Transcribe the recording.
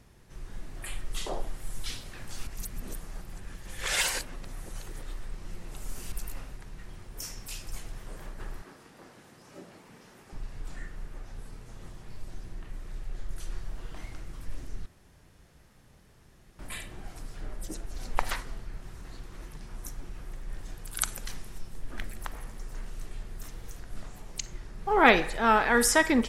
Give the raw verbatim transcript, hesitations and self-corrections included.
All right, uh, our second